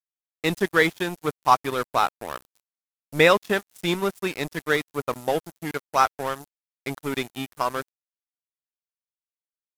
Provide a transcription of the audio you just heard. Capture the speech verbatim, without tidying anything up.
Integrations with popular platforms. MailChimp seamlessly integrates with a multitude of platforms, including e-commerce